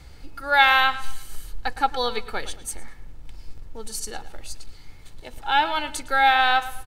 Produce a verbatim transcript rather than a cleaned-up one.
graph a couple of equations here. We'll just do that first. If I wanted to graph